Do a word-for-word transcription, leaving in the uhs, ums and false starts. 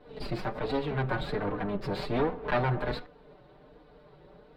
Si s'afegeix una tercera organització, calen tres